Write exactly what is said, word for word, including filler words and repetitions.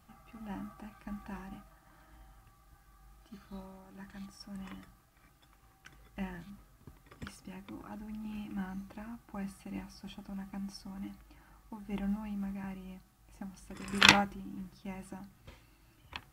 più lenta e cantare tipo la canzone. eh, vi spiego, ad ogni mantra può essere associata una canzone, ovvero noi magari siamo stati abituati in chiesa